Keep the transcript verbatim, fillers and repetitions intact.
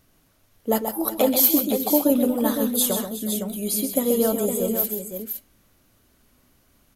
La cour elfique de Corellon-la-Rétian, le dieu supérieur des elfes.